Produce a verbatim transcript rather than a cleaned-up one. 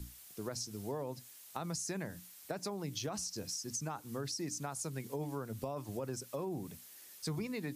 The rest of the world, I'm a sinner. That's only justice. It's not mercy. It's not something over and above what is owed. So we need to